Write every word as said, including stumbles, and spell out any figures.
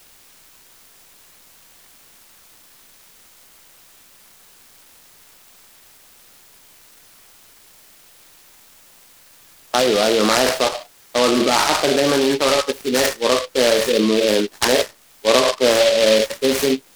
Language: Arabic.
ايوه ايوه معاك صح. هو بيبقى حاطك دايما ان انت وراك تسليمات، وراك امتحانات، وراك تسلسل،